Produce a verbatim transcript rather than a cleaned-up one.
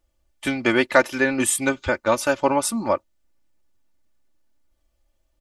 Tüm bebek katillerinin üstünde Fe- Galatasaray forması mı var?